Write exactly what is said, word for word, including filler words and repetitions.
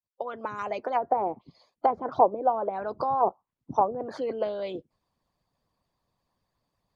โอนมาอะไรก็แล้วแต่ แต่ฉันขอไม่รอแล้ว แล้วก็ขอเงินคืนเลย